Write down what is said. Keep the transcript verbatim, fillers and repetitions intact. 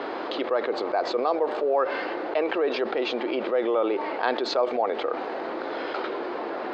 keep records of that. So number four, encourage your patient to eat regularly and to self-monitor.